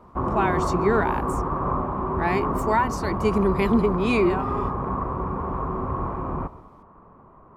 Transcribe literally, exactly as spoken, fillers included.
flowers to your eyes, right? Before I start digging around in you. Yeah.